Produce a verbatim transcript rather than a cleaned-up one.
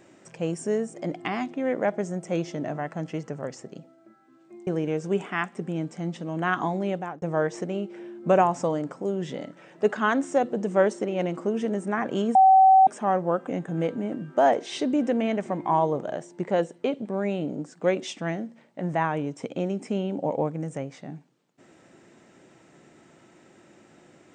cases an accurate representation of our country's diversity. Leaders, we have to be intentional not only about diversity, but also inclusion. The concept of diversity and inclusion is not easy. It's hard work and commitment, but should be demanded from all of us because it brings great strength and value to any team or organization.